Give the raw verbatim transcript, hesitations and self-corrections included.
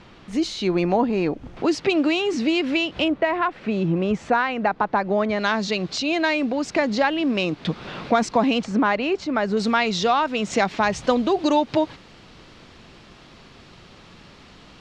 Existiu e morreu. Os pinguins vivem em terra firme e saem da Patagônia, na Argentina, em busca de alimento. Com as correntes marítimas, os mais jovens se afastam do grupo